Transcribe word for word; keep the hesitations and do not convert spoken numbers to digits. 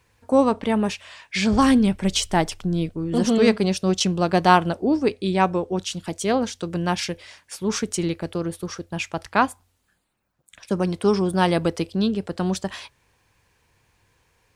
Такого прям аж желания прочитать книгу, за угу. что я, конечно, очень благодарна Уве, и я бы очень хотела, чтобы наши слушатели, которые слушают наш подкаст, чтобы они тоже узнали об этой книге, потому что